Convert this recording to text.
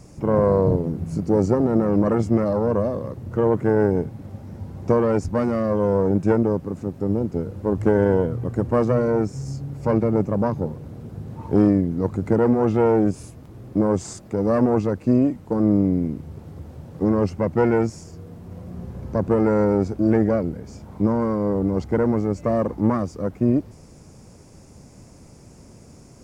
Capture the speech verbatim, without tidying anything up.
Nuestra situación en el Maresme ahora, creo que toda España lo entiende perfectamente, porque lo que pasa es falta de trabajo y lo que queremos es nos quedamos aquí con unos papeles, papeles legales, no nos queremos estar más aquí.